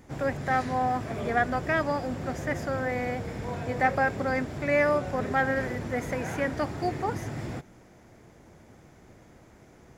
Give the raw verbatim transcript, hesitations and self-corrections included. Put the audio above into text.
Estamos llevando a cabo un proceso de etapa proempleo por más de seiscientos cupos